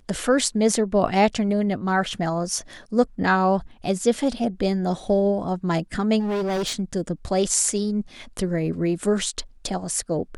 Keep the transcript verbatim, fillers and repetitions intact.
The first miserable afternoon at Marshmallows looked now as if it had been the whole of my coming relation to the place seen through a reversed telescope.